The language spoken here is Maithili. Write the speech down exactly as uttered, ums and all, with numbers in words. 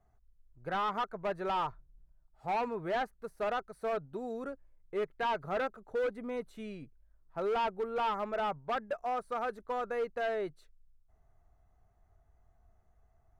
ग्राहक बजलाह, "हम व्यस्त सड़कसँ दूर एकटा घरक खोजमे छी, हल्ला गुल्ला हमरा बड्ड असहज कऽ दैत अछि।"